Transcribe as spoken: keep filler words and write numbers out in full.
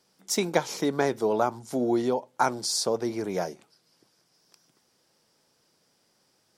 Ti'n gallu meddwl am fwy o ansoddeiriau?